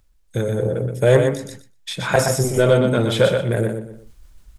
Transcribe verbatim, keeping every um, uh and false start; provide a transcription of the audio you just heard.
آه، فاهم. مش حاسس ان انا انا شا... يعني